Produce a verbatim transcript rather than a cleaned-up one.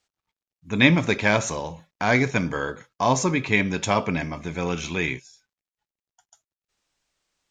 The name of the castle, Agathenburg, also became the toponym of the village Leith.